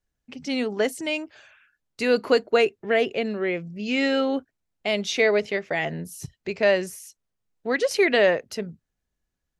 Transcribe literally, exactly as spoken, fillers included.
continue listening. Do a quick wait, rate and review, and share with your friends, because we're just here to to